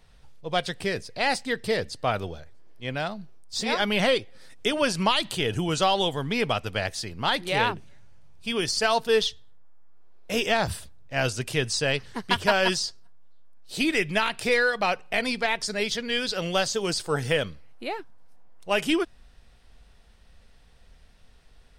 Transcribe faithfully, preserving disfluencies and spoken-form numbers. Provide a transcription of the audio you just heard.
What about your kids? Ask your kids, by the way. You know? See, yeah. I mean, hey, it was my kid who was all over me about the vaccine. My kid, yeah. he was selfish A F, as the kids say, because he did not care about any vaccination news unless it was for him. Yeah. Like, he was...